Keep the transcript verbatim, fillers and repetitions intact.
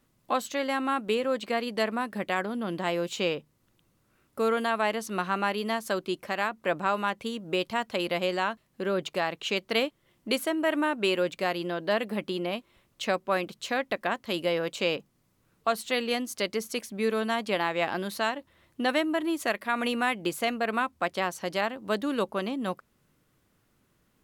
ઓસ્ટ્રેલિયામાં બેરોજગારી દરમાં ઘટાડો નોંધાયો છે. કોરોના વાયરસ મહામારીના સૌથી ખરાબ પ્રભાવમાંથી બેઠા થઈ રહેલા રોજગાર ક્ષેત્રે ડિસેમ્બરમાં બેરોજગારીનો દર ઘટીને છ પોઈન્ટ છ ટકા થઈ ગયો છે. ઓસ્ટ્રેલિયન સ્ટેટિસ્ટિક્સ બ્યુરોના જણાવ્યા અનુસાર નવેમ્બરની સરખામણીમાં ડિસેમ્બરમાં પચાસ હજાર વધુ લોકોને નોકરી